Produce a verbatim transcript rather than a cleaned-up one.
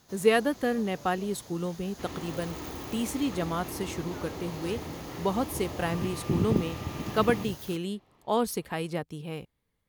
زیادہ تر نیپالی اسکولوں میں تقریباً تیسری جماعت سے شروع کرتے ہوئے بہت سے پرائمری اسکولوں میں کبڈی کھیلی اور سکھائی جاتی ہے۔